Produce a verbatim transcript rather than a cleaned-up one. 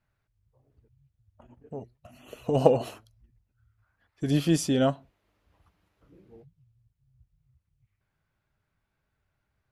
Oh. Oh, c'est difficile, hein?